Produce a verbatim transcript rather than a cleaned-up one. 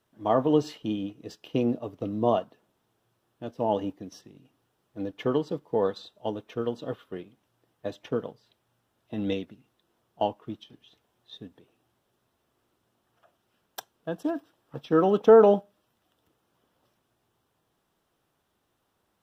Marvelous he is king of the mud. That's all he can see. And the turtles, of course, all the turtles are free, as turtles, and maybe all creatures should be. That's it. A turtle, a turtle.